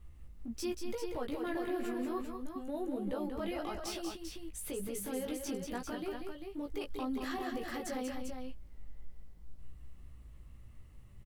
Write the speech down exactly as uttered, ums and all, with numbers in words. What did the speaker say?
ଯେତେ ପରିମାଣର ଋଣ ମୋ ମୁଣ୍ଡ ଉପରେ ଅଛି ସେ ବିଷୟରେ ଚିନ୍ତା କଲେ ମୋତେ ଅନ୍ଧାର ଦେଖାଯାଏ।